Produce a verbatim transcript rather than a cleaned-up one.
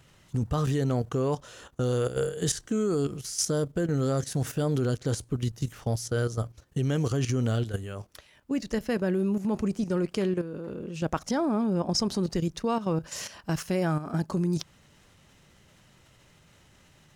nous parviennent encore. Euh, est-ce que ça appelle une réaction ferme de la classe politique française, et même régionale d'ailleurs ? Oui, tout à fait. Ben, le mouvement politique dans lequel euh, j'appartiens, hein, Ensemble sur nos territoires, euh, a fait un, un communiqué